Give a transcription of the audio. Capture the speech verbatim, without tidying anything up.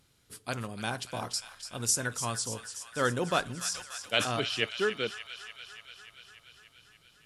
I don't know, a Matchbox on the center console. There are no buttons. That's uh, the shifter that...